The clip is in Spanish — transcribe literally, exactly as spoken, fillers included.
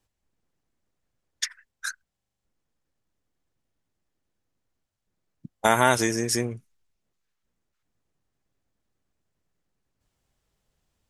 Ajá, sí, sí, sí.